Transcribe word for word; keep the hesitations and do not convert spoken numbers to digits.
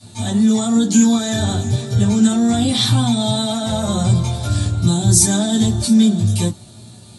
الورد ويا لون الريحان ما زالت منك